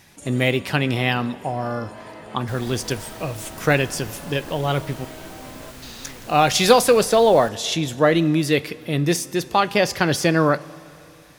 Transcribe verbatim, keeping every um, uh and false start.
and Maddie Cunningham are on her list of, of credits of that a lot of people. Uh, she's also a solo artist. She's writing music, and this this podcast kind of center